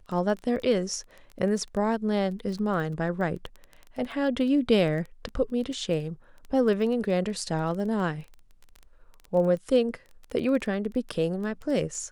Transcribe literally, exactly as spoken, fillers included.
All that there is in this broad land is mine by right, and how do you dare to put me to shame by living in grander style than I? One would think that you were trying to be king in my place.